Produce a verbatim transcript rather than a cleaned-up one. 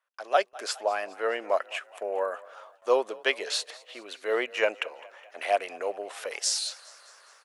I liked this lion very much, for, though the biggest, he was very gentle and had a noble face.